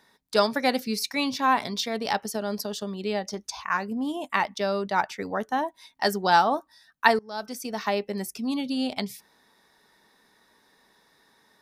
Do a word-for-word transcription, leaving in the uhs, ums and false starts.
Don't forget, if you screenshot and share the episode on social media, to tag me at joe dot treewortha as well. I love to see the hype in this community and